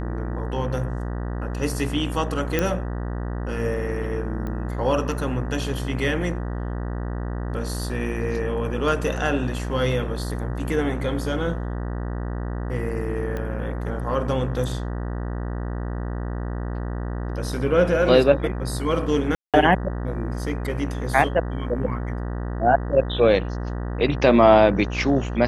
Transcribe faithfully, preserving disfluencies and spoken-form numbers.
الموضوع ده. هتحس فيه فترة كده آه، الحوار ده كان منتشر فيه جامد. بس آه، هو دلوقتي قل شوية، بس كان فيه كده من كام سنة آه، كان الحوار ده منتشر. بس دلوقتي قل طيب أنا شوية، بس برضه الناس أنا اللي عايز في السكة دي عايز تحسهم في مجموعة كده. أسألك سؤال. أنت ما بتشوف